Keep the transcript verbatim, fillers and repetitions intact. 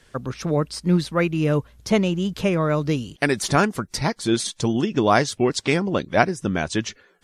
Barbara Schwartz, News Radio, ten eighty K R L D. And it's time for Texas to legalize sports gambling. That is the message